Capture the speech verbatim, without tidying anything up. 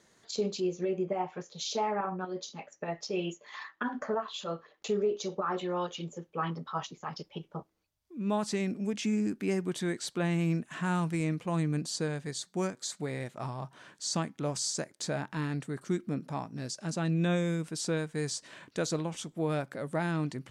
Opportunity is really there for us to share our knowledge and expertise and collateral to reach a wider audience of blind and partially sighted people. Martin, would you be able to explain how the Employment Service works with our sight loss sector and recruitment partners? As I know the service does a lot of work around employment